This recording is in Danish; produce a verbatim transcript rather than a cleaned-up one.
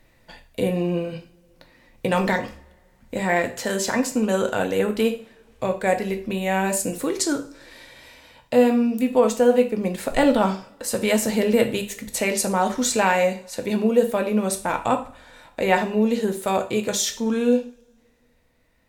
en, en omgang. Jeg har taget chancen med at lave det og gøre det lidt mere sådan fuldtid. Øhm, vi bor jo stadigvæk ved mine forældre, så vi er så heldige, at vi ikke skal betale så meget husleje, så vi har mulighed for lige nu at spare op, og jeg har mulighed for ikke at skulle